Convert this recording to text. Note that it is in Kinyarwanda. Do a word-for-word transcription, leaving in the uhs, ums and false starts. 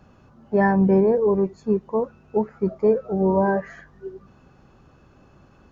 ya mbere urukiko ufite ububasha